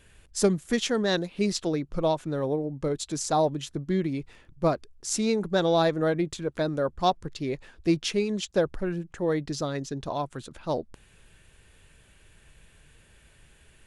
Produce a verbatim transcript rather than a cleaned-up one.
Some fishermen hastily put off in their little boats to salvage the booty, but seeing men alive and ready to defend their property, they changed their predatory designs into offers of help.